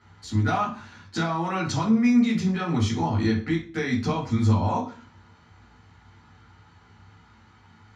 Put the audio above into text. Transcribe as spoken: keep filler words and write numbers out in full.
좋습니다. 자, 오늘 전민기 팀장 모시고 예, 빅데이터 분석